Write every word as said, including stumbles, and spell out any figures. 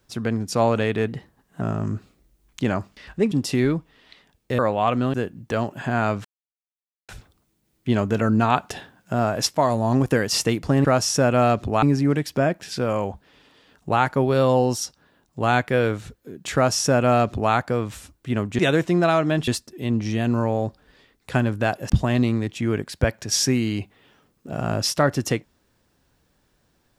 have been consolidated. Um, you know, I think too, there are a lot of millions that don't have, you know, that are not uh, as far along with their estate plan trust set up as you would expect. So lack of wills, lack of trust setup, lack of, you know, the other thing that I would mention, just in general, kind of that planning that you would expect to see uh, start to take